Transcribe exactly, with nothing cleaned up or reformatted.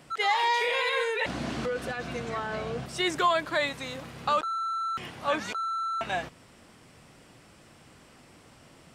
Damn! Bro's acting wild. She's going crazy. Oh, oh,